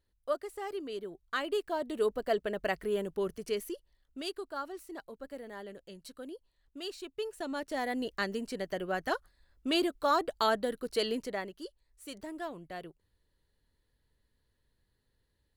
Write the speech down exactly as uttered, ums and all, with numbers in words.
ఒకసారి మీరు ID card రూపకల్పన ప్రక్రియను పూర్తి చేసి, మీకు కావలసిన ఉపకరణాలను ఎంచుకొని, మీ షిప్పింగ్ సమాచారాన్ని అందించిన తరువాత, మీరు కార్డ్ ఆర్డర్కు చెల్లించడానికి సిద్ధంగా ఉంటారు.